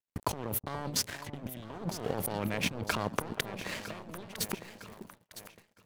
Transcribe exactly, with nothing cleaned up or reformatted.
coat of arms, in the logo of our national car prototype.